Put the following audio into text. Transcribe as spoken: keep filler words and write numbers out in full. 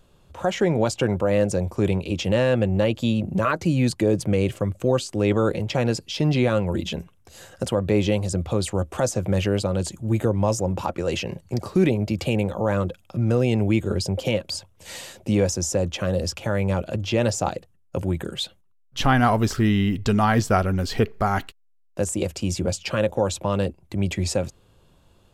pressuring Western brands, including H and M and Nike, not to use goods made from forced labor in China's Xinjiang region. That's where Beijing has imposed repressive measures on its Uyghur Muslim population, including detaining around a million Uyghurs in camps. The U S has said China is carrying out a genocide of Uyghurs. China obviously denies that and has hit back. That's the F T's U S China correspondent, Dmitry Sev.